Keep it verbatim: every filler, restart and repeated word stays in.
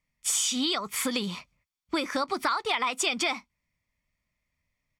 岂有此理！为何不早点来见朕？